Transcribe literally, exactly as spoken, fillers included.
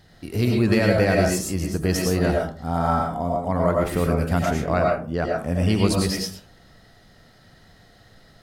He, without a doubt, is, is the best leader uh, on, on a rugby field in the country. I, yeah, and he was missed.